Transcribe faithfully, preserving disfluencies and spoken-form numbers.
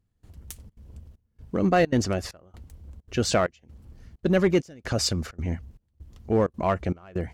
Run by an Innsmouth fellow, Joe Sargent, but never gets any custom from here. Or Arkham either.